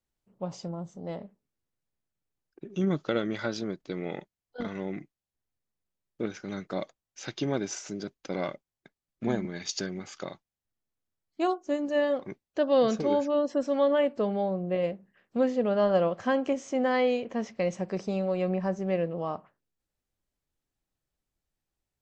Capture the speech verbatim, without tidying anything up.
はしますね。今から見始めても、うん。あの、どうですか、なんか、先まで進んじゃったら、もやうん。もやしちゃいますか？いや、全然、多あ、分当そうですか。分進まないと思うんで、むしろなんだろう、完結しない確かに作品を読み始めるのは